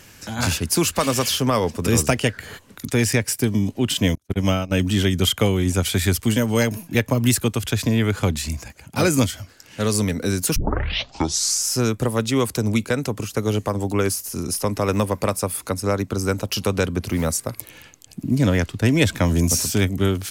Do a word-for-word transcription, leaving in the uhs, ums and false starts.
dzisiaj? Cóż pana zatrzymało po drodze? To jest tak jak, to jest jak z tym uczniem, który ma najbliżej do szkoły i zawsze się spóźnia, bo jak, jak ma blisko, to wcześniej nie wychodzi. Tak. Ale zdążyłem. Rozumiem. Cóż sprowadziło w ten weekend, oprócz tego, że pan w ogóle jest stąd, ale nowa praca w Kancelarii Prezydenta, czy to derby Trójmiasta? Nie no, ja tutaj mieszkam, więc no to... jakby